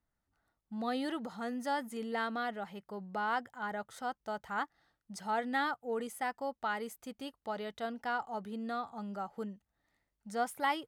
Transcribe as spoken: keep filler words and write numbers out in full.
मयुरभञ्ज जिल्लामा रहेको बाघ आरक्ष तथा झरना ओडिसाको पारिस्थितिक पर्यटनका अभिन्न अङ्ग हुन्, जसलाई